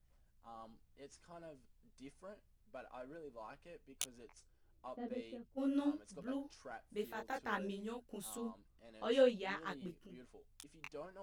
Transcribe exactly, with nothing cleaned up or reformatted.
Um, it's kind of different, but I really like it because it's upbeat. Um, it's got that trap feel to it. Um, and it's really beautiful. If you don't know